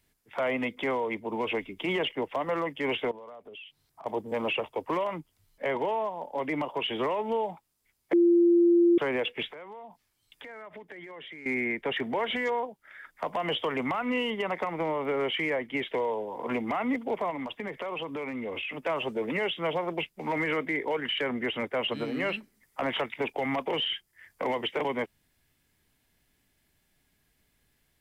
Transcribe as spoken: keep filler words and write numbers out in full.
θα είναι και ο Υπουργός ο Κικίλιας και ο Φάμελο, ο κύριος Θεοδωράτος από την Ένωση Αυτοπλών, εγώ, ο Δήμαρχος της Ρόδου, Φέδιας πιστεύω, και αφού τελειώσει το συμπόσιο θα πάμε στο λιμάνι για να κάνουμε την οδοδοσία εκεί στο λιμάνι που θα ονομαστεί Νεκτάριος Αντωνιός. Ο Νεκτάριος Αντωνιός είναι ένας άνθρωπος που νομίζω ότι όλοι ξέρουν ποιος είναι ο Νεκτάριος mm-hmm. Αντωνιός, ανεξαρτήτως κόμματος. Εγώ πιστεύω ότι